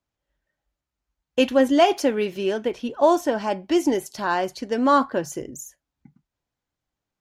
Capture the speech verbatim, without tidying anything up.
It was later revealed that he also had business ties to the Marcoses.